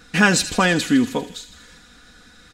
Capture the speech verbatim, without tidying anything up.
has plans for you folks.